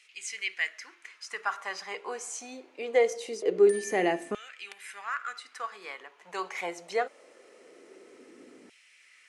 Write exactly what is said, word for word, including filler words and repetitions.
Et ce n'est pas tout, je te partagerai aussi une astuce bonus à la fin et on fera un tutoriel. Donc reste bien.